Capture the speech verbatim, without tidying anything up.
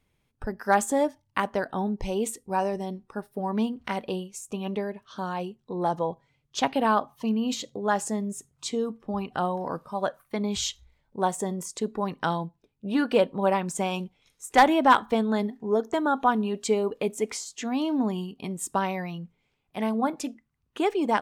progressive at their own pace rather than performing at a standard high level. Check it out, Finish Lessons two point oh, or call it Finish Lessons two point oh. You get what I'm saying. Study about Finland, look them up on YouTube. It's extremely inspiring. And I want to give you that